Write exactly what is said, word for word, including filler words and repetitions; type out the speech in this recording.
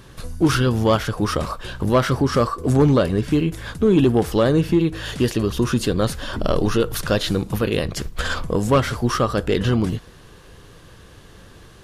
уже в ваших ушах. В ваших ушах в онлайн-эфире, ну или в офлайн-эфире, если вы слушаете нас а, уже в скачанном варианте. В ваших ушах, опять же, мы.